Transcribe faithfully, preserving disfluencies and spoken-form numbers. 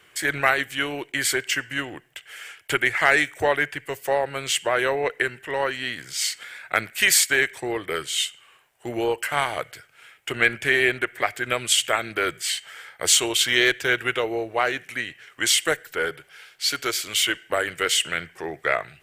in my view, is a tribute to the high-quality performance by our employees and key stakeholders who work hard to maintain the platinum standards associated with our widely respected Citizenship by Investment program.